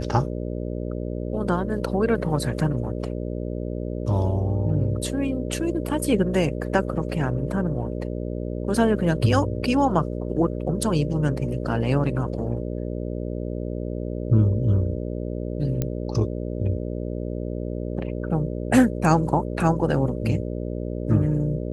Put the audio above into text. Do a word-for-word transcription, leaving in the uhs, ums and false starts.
타? 어, 나는 더위를 더 잘 타는 것 같아. 어, 음, 추위, 추위는 타지. 근데 그닥 그렇게 안 타는 것 같아. 그 사실 그냥 끼워, 음, 끼워 막 옷 엄청 입으면 되니까, 레이어링하고. 음, 음, 음, 그렇네. 그래. 그럼, 다음 거, 다음 거 내가 볼게. 음, 음.